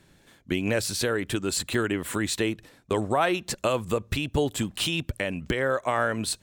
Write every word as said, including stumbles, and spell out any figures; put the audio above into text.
being necessary to the security of a free state, the right of the people to keep and bear arms